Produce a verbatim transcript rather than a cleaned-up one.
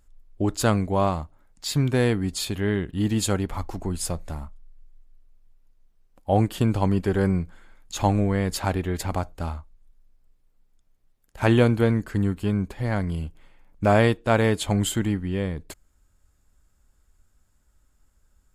옷장과 침대의 위치를 이리저리 바꾸고 있었다. 엉킨 더미들은 정오에 자리를 잡았다. 단련된 근육인 태양이 나의 딸의 정수리 위에